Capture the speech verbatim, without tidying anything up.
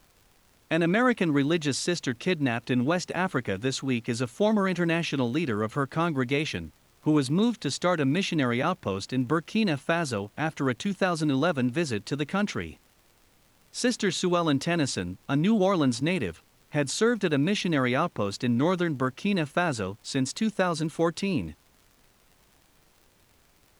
An American religious sister kidnapped in West Africa this week is a former international leader of her congregation, who was moved to start a missionary outpost in Burkina Faso after a two thousand eleven visit to the country. Sister Sue Ellen Tennyson, a New Orleans native, had served at a missionary outpost in northern Burkina Faso since two thousand fourteen.